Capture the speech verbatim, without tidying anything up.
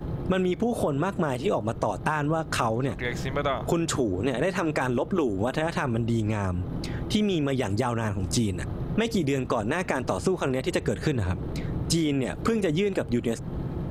มันมีผู้คนมากมายที่ออกมาต่อต้านว่าเขาเนี่ยคุณฉูเนี่ยได้ทำการลบหลู่วัฒนธรรมมันดีงามที่มีมาอย่างยาวนานของจีนอ่ะไม่กี่เดือนก่อนหน้าการต่อสู้ครั้งนี้ที่จะเกิดขึ้นนะครับจีนเนี่ยเพิ่งจะยื่นกับยูเนส